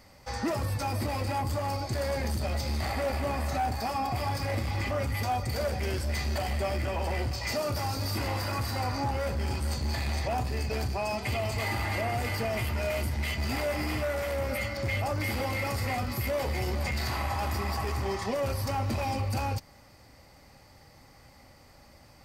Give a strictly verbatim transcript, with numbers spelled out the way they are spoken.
Rasta soldier from east, the Rasta army, Prince of Peace, Doctor Yo. Turn on the soldier from west, walking the path of righteousness. Yeah, yes, I'm the soldier from south. I teach the good words from mountain.